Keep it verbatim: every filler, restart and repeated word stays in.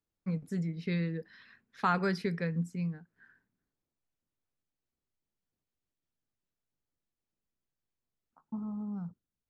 你自己去发过去跟进啊。哦，